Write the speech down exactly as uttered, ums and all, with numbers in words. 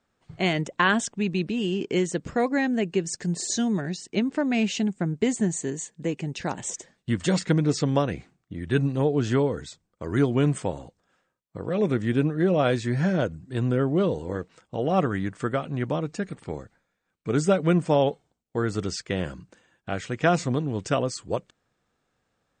And Ask B B B is a program that gives consumers information from businesses they can trust. You've just come into some money. You didn't know it was yours. A real windfall. A relative you didn't realize you had in their will, or a lottery you'd forgotten you bought a ticket for. But is that windfall or is it a scam? Ashley Castleman will tell us what